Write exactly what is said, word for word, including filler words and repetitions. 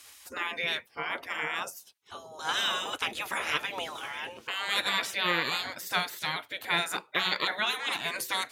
ninety-eight podcast. Hello. Thank you for having me, Lauren. Oh my gosh, yeah, I'm so stoked because uh, I really want to insert